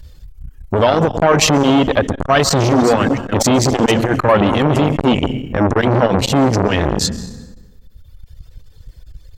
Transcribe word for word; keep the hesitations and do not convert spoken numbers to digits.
With all the parts you need at the prices you want, it's easy to make your car the M V P and bring home huge wins.